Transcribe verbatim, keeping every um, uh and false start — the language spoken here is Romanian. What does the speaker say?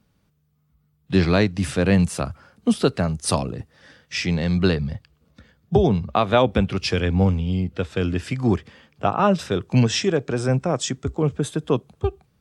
Deci la ei diferența nu stătea în țoale și în embleme. Bun, aveau pentru ceremonii tot fel de figuri, dar altfel, cum îți și reprezentați și pe colț peste tot, bă,